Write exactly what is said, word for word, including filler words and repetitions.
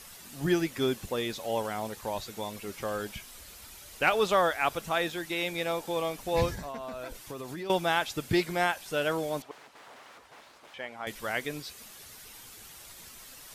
really good plays all around across the Guangzhou Charge. That was our appetizer game, you know, quote unquote, uh, for the real match, the big match that everyone's Shanghai Dragons.